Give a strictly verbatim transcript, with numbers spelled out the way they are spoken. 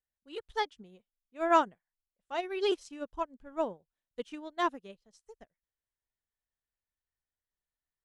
will you pledge me your honour, if I release you upon parole, that you will navigate us thither?"